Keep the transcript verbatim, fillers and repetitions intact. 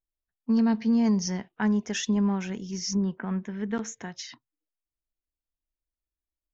Nie ma pieniędzy, ani też nie może ich znikąd wydostać.